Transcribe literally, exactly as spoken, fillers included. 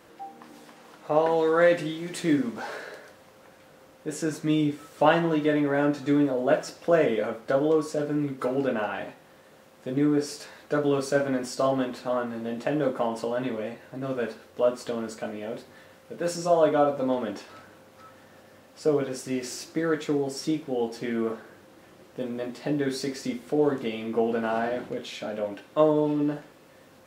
Alrighty YouTube, this is me finally getting around to doing a Let's Play of double oh seven GoldenEye, the newest double oh seven installment on a Nintendo console anyway. I know that Bloodstone is coming out, but this is all I got at the moment. So it is the spiritual sequel to the Nintendo sixty-four game GoldenEye, which I don't own,